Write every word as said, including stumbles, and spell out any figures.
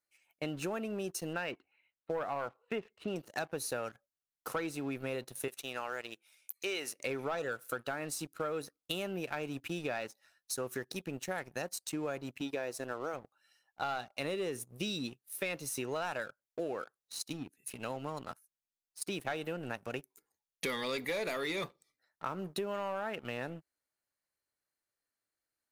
And joining me tonight for our fifteenth episode, crazy we've made it to fifteen already, is a writer for Dynasty Pros and the I D P Guys. So if you're keeping track, that's two I D P guys in a row. Uh, and it is the Fantasy Ladder, or Steve, if you know him well enough. Steve, how you doing tonight, buddy? Doing really good. How are you? I'm doing all right, man.